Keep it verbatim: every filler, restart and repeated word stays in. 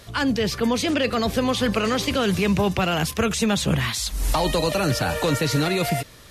Antes, como siempre, conocemos el pronóstico del tiempo para las próximas horas. Autocotransa, concesionario oficial.